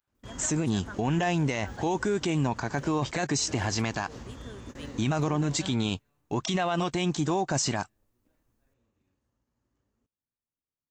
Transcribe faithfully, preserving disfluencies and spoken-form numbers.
すぐにオンラインで航空券の価格を比較して始めた。今頃の時期に沖縄の天気どうかしら。